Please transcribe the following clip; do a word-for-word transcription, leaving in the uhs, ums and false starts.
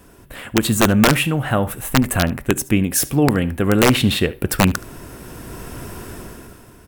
which is an emotional health think tank that's been exploring the relationship between